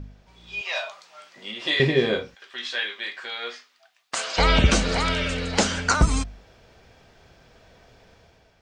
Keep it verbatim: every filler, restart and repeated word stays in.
Yeah. Yeah. Appreciate it, big cuz.